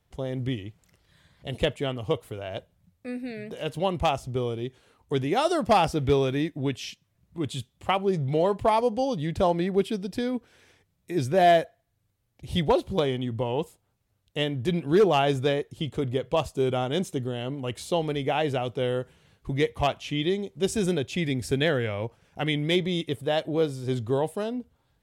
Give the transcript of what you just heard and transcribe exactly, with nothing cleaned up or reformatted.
plan B, and kept you on the hook for that. Mm-hmm. That's one possibility. Or the other possibility, which which is probably more probable, you tell me which of the two, is that he was playing you both and didn't realize that he could get busted on Instagram, like so many guys out there who get caught cheating. This isn't a cheating scenario. I mean, maybe if that was his girlfriend